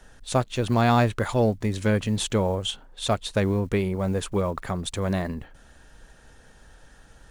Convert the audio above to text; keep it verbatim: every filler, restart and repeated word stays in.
Such as my eyes behold these virgin stores, such they will be when this world comes to an end.